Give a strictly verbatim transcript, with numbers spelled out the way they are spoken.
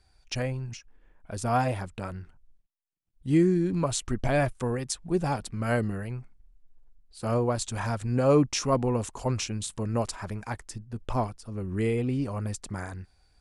change, as I have done. You must prepare for it without murmuring, so as to have no trouble of conscience for not having acted the part of a really honest man.